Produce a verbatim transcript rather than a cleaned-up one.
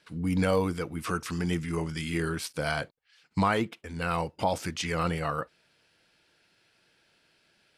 We know that we've heard from many of you over the years that Mike and now Paul Figiani are